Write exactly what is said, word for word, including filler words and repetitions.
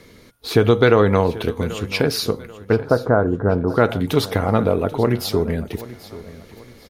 Si adoperò inoltre con successo per staccare il Granducato di Toscana dalla coalizione antifascista.